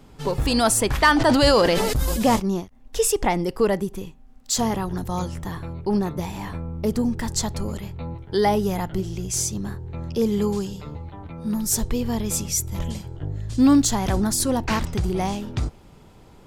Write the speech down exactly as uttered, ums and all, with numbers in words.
Fino a settantadue ore. Garnier, chi si prende cura di te? C'era una volta una dea ed un cacciatore. Lei era bellissima e lui non sapeva resisterle. Non c'era una sola parte di lei